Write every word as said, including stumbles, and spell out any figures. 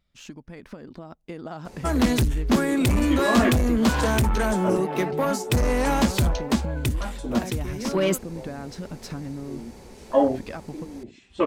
psykopatforældre, eller... Altså, jeg har siddet på mit værelse og tegnet... Og så